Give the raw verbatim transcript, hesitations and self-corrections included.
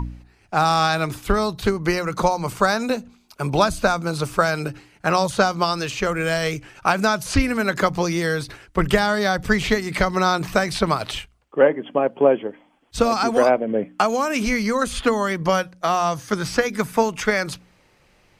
Uh, and I'm thrilled to be able to call him a friend. I'm blessed to have him as a friend and also have him on this show today. I've not seen him in a couple of years, but Gary, I appreciate you coming on. Thanks so much. Greg, it's my pleasure. So Thank I you for wa- having me. I want to hear your story, but uh, for the sake of full transparency,